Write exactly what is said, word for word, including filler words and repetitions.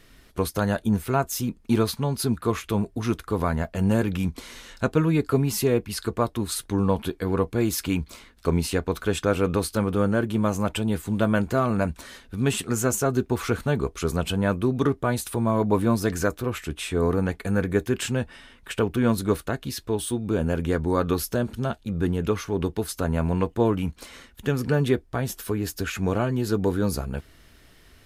sprostania inflacji i rosnącym kosztom użytkowania energii, apeluje Komisja Episkopatu Wspólnoty Europejskiej. Komisja podkreśla, że dostęp do energii ma znaczenie fundamentalne. W myśl zasady powszechnego przeznaczenia dóbr państwo ma obowiązek zatroszczyć się o rynek energetyczny, kształtując go w taki sposób, by energia była dostępna i by nie doszło do powstania monopolii. W tym względzie państwo jest też moralnie zobowiązane